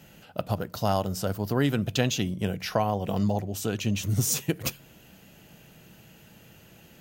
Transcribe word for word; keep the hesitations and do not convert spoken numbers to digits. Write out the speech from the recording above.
a public cloud and so forth, or even potentially, you know, trial it on multiple search engines.